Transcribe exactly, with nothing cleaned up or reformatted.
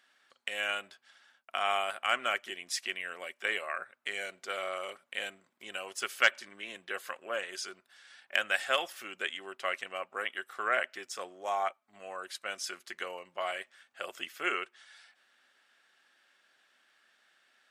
and uh, I'm not getting skinnier like they are, and uh, and you know it's affecting me in different ways. And and the health food that you were talking about, Brent, you're correct. It's a lot more expensive to go and buy healthy food.